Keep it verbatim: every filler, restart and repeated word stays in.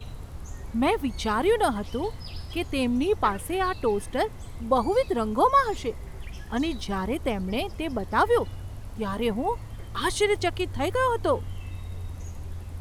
મેં વિચાર્યું ન હતું કે તેમની પાસે આ ટોસ્ટર બહુવિધ રંગોમાં હશે અને જ્યારે તેમણે તે બતાવ્યું ત્યારે હું આશ્ચર્યચકિત થઈ ગયો હતો.